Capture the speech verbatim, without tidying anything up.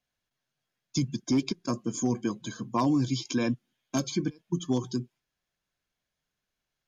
Dit betekent dat bijvoorbeeld de gebouwenrichtlijn uitgebreid moet worden.